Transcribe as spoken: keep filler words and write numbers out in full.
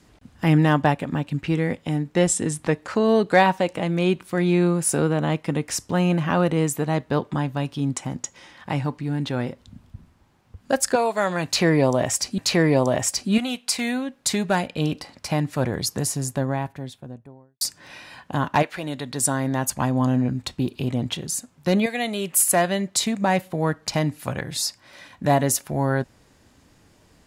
I am now back at my computer, and this is the cool graphic I made for you so that I could explain how it is that I built my Viking tent. I hope you enjoy it. Let's go over our material list. Material list. You need two two by eight ten footers. This is the rafters for the doors. Uh, I printed a design, that's why I wanted them to be eight inches. Then you're going to need seven two by four ten footers. That is for